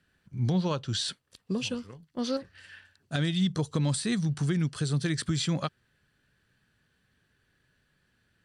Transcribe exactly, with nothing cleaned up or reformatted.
Bonjour à tous. Bonjour. Bonjour. Bonjour. Amélie, pour commencer, vous pouvez nous présenter l'exposition